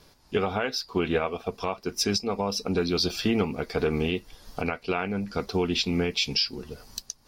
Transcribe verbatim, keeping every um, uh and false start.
Ihre High-School-Jahre verbrachte Cisneros an der Josephinum Academy, einer kleinen katholischen Mädchenschule.